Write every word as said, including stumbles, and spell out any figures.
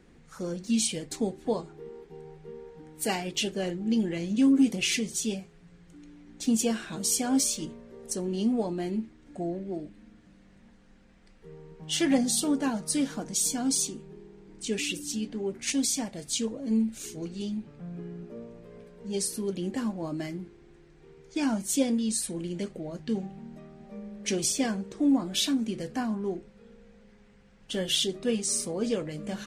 和医学突破。在这个令人忧虑的世界，听见好消息总令我们鼓舞。世人收到最好的消息，就是基督赐下的救恩福音。耶稣领导我们要建立属灵的国度，走向通往上帝的道路，这是对所有人的好。